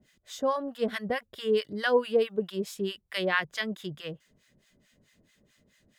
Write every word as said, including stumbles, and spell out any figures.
ꯁꯣꯝꯒꯤ ꯍꯟꯗꯛꯀꯤ ꯂꯧ ꯌꯩꯕꯒꯤꯁꯤ ꯀꯌꯥ ꯆꯪꯈꯤꯒꯦ?